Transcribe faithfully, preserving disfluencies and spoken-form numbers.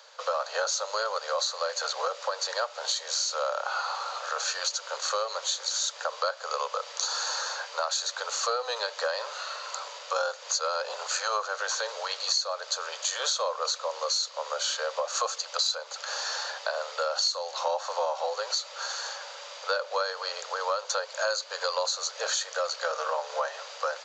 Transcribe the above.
About here somewhere where the oscillators were pointing up, and she's uh, refused to confirm, and she's come back a little bit. Now she's confirming again, but uh, in view of everything, we decided to reduce our risk on this on this share by fifty percent, and uh, sold half of our holdings. That way we, we won't take as big a losses if she does go the wrong way. But